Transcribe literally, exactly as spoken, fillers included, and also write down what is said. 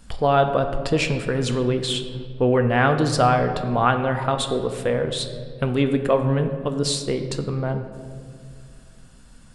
plied by petition for his release, but were now desired to mind their household affairs and leave the government of the state to the men.